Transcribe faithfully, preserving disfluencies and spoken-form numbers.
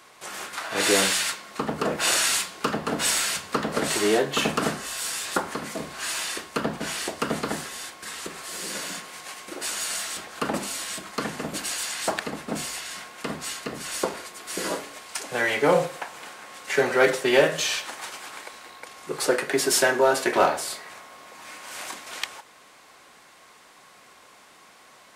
Again, right to the edge. There you go. Trimmed right to the edge. Looks like a piece of sandblasted glass.